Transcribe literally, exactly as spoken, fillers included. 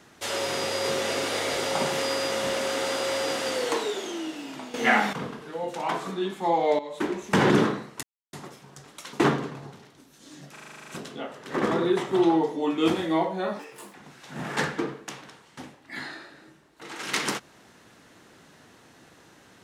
Ja, det var forresten lige for støvsugeren. Ja, jeg lige skulle rulle ledningen op her.